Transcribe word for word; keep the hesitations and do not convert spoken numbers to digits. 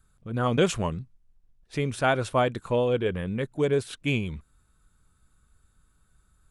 But now this one seems satisfied to call it an iniquitous scheme.